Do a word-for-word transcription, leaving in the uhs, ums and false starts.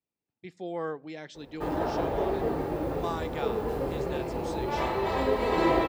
before we actually do a whole show on it. My God, is that some sick shit.